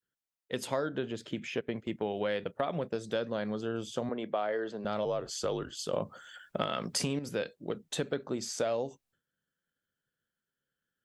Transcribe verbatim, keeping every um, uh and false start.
it's hard to just keep shipping people away. The problem with this deadline was there's so many buyers and not a lot of sellers. So um, teams that would typically sell